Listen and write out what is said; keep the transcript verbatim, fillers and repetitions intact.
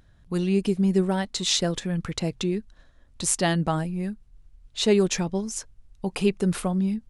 Will you give me the right to shelter and protect you, to stand by you, share your troubles, or keep them from you?